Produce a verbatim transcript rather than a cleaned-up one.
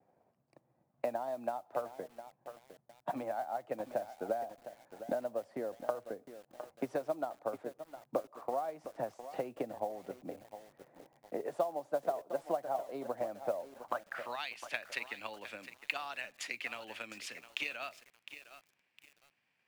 And I am not perfect. I mean, I, I can attest to that. None of us here are perfect. He says, I'm not perfect, but Christ has taken hold of me. It's almost, that's how, that's like how Abraham felt. Like Christ had taken hold of him. God had taken hold of him and said, get up.